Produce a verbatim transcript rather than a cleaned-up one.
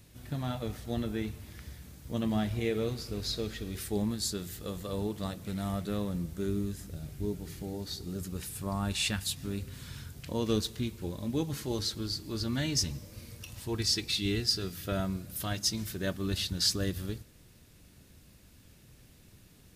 Come out of one of the one of my heroes, those social reformers of, of old, like Bernardo and Booth, uh, Wilberforce, Elizabeth Fry, Shaftesbury, all those people. And Wilberforce was, was amazing. forty-six years of um, fighting for the abolition of slavery.